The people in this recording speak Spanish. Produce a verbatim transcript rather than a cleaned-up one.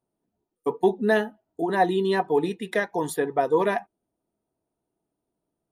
Propugna una línea política conservadora